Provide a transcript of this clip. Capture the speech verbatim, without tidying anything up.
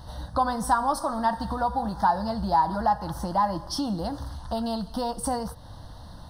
Comenzamos con un artículo publicado en el diario La Tercera de Chile, en el que se